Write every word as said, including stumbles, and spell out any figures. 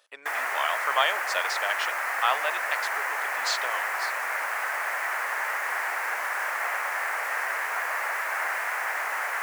In the meanwhile, for my own satisfaction, I'll let an expert look at these stones.